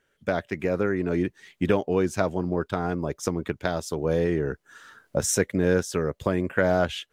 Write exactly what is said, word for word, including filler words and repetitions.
back together. You know, you, you don't always have one more time, like someone could pass away or a sickness or a plane crash.